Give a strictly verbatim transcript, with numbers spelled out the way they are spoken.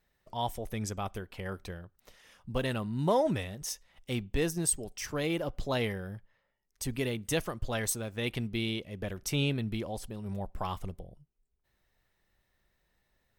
awful things about their character. But in a moment, a business will trade a player to get a different player so that they can be a better team and be ultimately more profitable.